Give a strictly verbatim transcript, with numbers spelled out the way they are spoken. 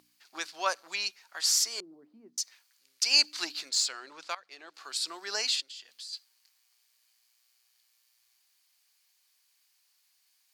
with what we are seeing, where he is deeply concerned with our interpersonal relationships.